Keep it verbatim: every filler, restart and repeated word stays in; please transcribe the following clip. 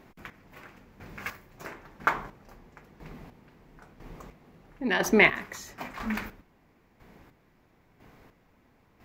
And that's Max.